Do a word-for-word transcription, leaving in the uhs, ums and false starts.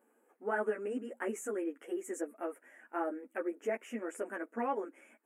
while there may be isolated cases of, of um, a rejection or some kind of problem,